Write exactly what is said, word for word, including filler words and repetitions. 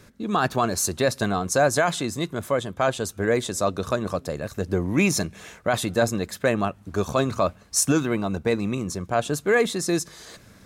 You might want to suggest an answer. As Rashi is nit mefarsh in Parshas Bereishis al Gechoincha Teilech, that the reason Rashi doesn't explain what Gechoincha, slithering on the belly, means in Parshas Bereishis is